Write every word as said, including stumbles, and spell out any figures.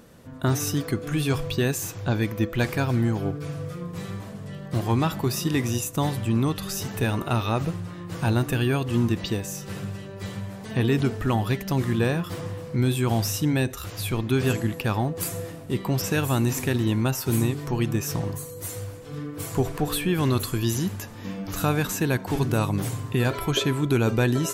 ainsi que plusieurs pièces avec des placards muraux. On remarque aussi l'existence d'une autre citerne arabe à l'intérieur d'une des pièces. Elle est de plan rectangulaire, mesurant six mètres sur deux virgule quarante et conserve un escalier maçonné pour y descendre. Pour poursuivre notre visite, traversez la cour d'armes et approchez-vous de la balise